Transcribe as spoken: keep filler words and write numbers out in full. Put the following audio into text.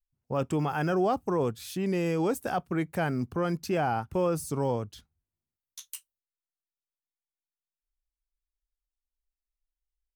Wato ma'anar W A P Road shi ne West African Frontier Post Road.